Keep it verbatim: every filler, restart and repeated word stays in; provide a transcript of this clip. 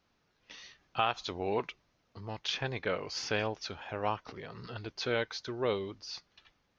Afterward, Mocenigo sailed to Heraklion and the Turks to Rhodes.